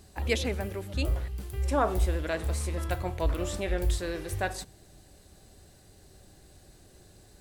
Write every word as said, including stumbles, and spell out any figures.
pieszej wędrówki. Chciałabym się wybrać właściwie w taką podróż. Nie wiem, czy wystarczy